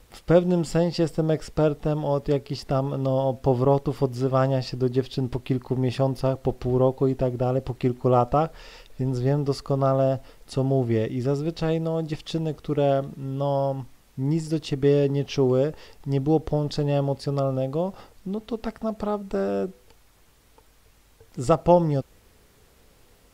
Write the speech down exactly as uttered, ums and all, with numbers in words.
w pewnym sensie jestem ekspertem od jakichś tam no, powrotów, odzywania się do dziewczyn po kilku miesiącach, po pół roku i tak dalej, po kilku latach, więc wiem doskonale, co mówię. I zazwyczaj no, dziewczyny, które no, nic do ciebie nie czuły, nie było połączenia emocjonalnego, no to tak naprawdę zapomnij o